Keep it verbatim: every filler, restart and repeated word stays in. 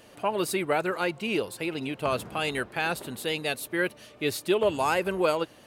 Policy rather ideals, hailing Utah's pioneer past and saying that spirit is still alive and well.